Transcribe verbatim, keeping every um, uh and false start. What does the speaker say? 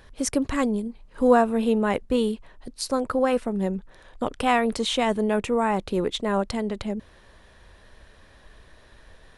His companion, whoever he might be, had slunk away from him, not caring to share the notoriety which now attended him.